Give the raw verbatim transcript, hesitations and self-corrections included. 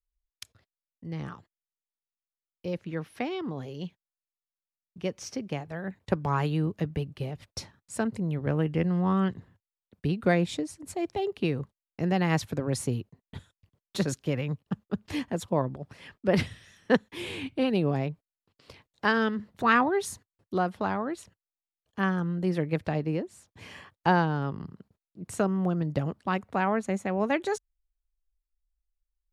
Now, if your family gets together to buy you a big gift, something you really didn't want, be gracious and say thank you, and then ask for the receipt. Just kidding. That's horrible. But anyway, um, flowers, love flowers. Um, these are gift ideas. Um, some women don't like flowers. They say, well, they're just